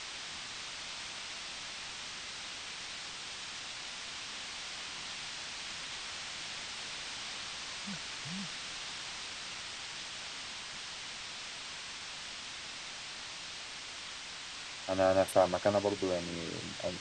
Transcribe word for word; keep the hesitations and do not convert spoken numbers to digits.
انا انا فاهمك، انا برضو يعني